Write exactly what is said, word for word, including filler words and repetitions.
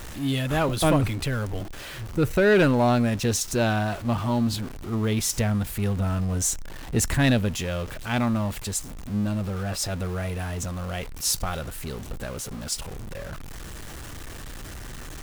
Yeah, that was on fucking terrible. The third and long that just uh, Mahomes raced down the field on was is kind of a joke. I don't know if just none of the refs had the right eyes on the right spot of the field, but that was a missed hold there.